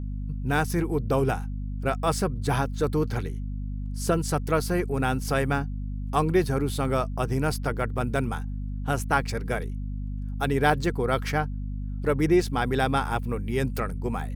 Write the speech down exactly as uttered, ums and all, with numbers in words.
नासिर उद दौला र असफ जाह चतुर्थले सन् सत्र सय उनान्सयमा अङ्ग्रेजहरूसँग अधीनस्थ गठबन्धनमा हस्ताक्षर गरे अनि राज्यको रक्षा र विदेश मामिलामा आफ्नो नियन्त्रण गुमाए।